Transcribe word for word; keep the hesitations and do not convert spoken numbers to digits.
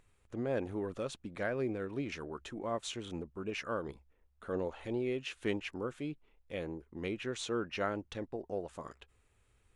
The men who were thus beguiling their leisure were two officers in the British Army, Colonel Heneage Finch Murphy and Major Sir John Temple Oliphant.